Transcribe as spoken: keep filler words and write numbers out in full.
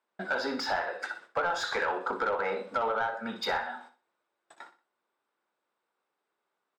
és incert, però es creu que prové de l'edat mitjana.